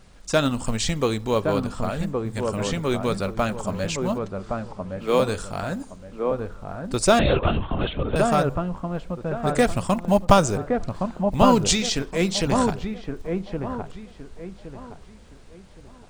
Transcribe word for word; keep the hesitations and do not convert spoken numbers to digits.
יצא לנו חמישים בריבוע ועוד אחד, חמישים בריבוע זה אלפיים וחמש מאות, ועוד אחד, תוצאה היא אלפיים וחמש מאות אחד. זה כיף, נכון? כמו פאזל. מהו G של H של אחד?